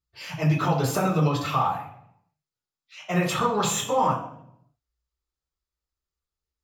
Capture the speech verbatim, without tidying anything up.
and be called the Son of the Most High. And it's her response